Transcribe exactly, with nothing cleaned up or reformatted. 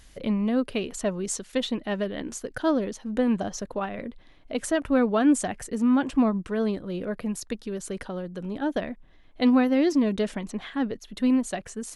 In no case have we sufficient evidence that colors have been thus acquired, except where one sex is much more brilliantly or conspicuously colored than the other, and where there is no difference in habits between the sexes